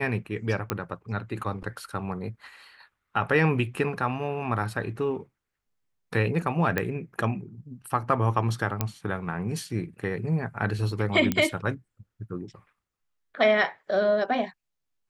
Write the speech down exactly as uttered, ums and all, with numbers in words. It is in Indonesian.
Ya nih, Ki, biar aku dapat ngerti konteks kamu nih. Apa yang bikin kamu merasa itu kayaknya kamu ada ini, kamu fakta bahwa kamu sekarang sedang nangis sih, kayaknya ada sesuatu yang lebih besar lagi gitu gitu. Kayak eh, apa ya?